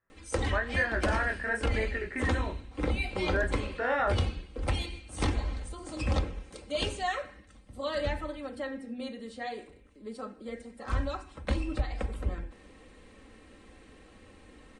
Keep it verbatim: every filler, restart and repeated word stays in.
पंज हजार खर्च देख लिखी no Stop, stop, stop. Deze, vooral jij Valerie, want jij bent in het midden, dus jij, weet je wel, jij trekt de aandacht. Deze moet jij echt oefenen.